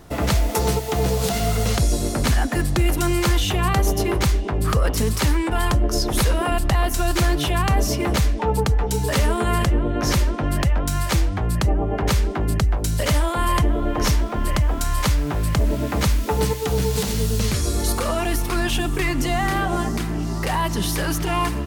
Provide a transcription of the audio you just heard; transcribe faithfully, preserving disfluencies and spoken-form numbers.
Накопить бы на счастье хоть один бакс, все опять в одночасье. Релакс, релакс. Скорость выше предела, катишься страх.